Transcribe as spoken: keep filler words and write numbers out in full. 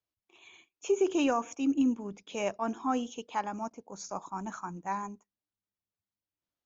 چیزی که یافتیم این بود که آنهایی که کلمات گستاخانه خواندند